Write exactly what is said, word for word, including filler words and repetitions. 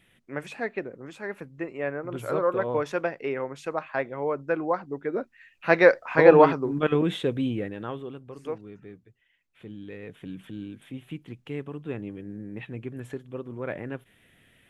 مفيش حاجه كده، مفيش حاجه في الدنيا، يعني انا مش قادر بالظبط اقول لك هو اه. شبه ايه، هو مش شبه حاجه، هو ده لوحده كده، حاجه حاجه هو مل- لوحده. ملهوش شبيه يعني. انا عاوز اقول لك برضو بالظبط. ب... ب... ب... في ال... في ال... في ال... في في تريكايه برضو يعني، من ان احنا جبنا سيره برضو الورق عنب.